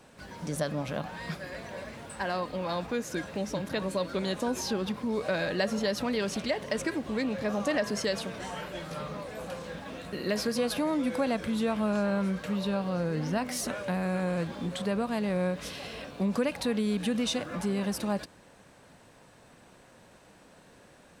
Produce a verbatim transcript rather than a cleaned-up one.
des allongeurs. Alors, on va un peu se concentrer dans un premier temps sur du coup euh, l'association Les Recyclettes. Est-ce que vous pouvez nous présenter l'association ? L'association, du coup, elle a plusieurs, euh, plusieurs euh, axes. Euh, tout d'abord, elle, euh, on collecte les biodéchets des restaurateurs.